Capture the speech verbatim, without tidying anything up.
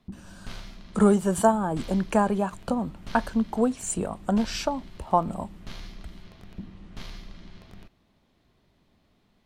Roedd y ddau yn gariadon ac yn gweithio yn y siop honno.